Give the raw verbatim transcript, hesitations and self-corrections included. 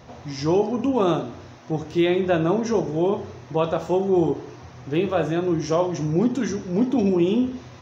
jogo do ano, porque ainda não jogou. Botafogo vem fazendo jogos muito, muito ruins